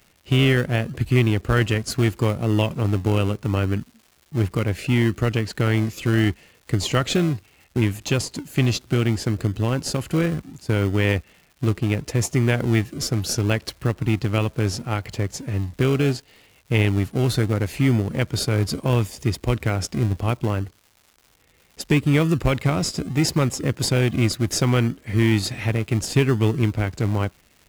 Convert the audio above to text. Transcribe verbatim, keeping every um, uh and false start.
Here at Pecunia Projects, we've got a lot on the boil at the moment. We've got a few projects going through construction. We've just finished building some compliance software, so we're looking at testing that with some select property developers, architects and builders. And we've also got a few more episodes of this podcast in the pipeline. Speaking of the podcast, this month's episode is with someone who's had a considerable impact on my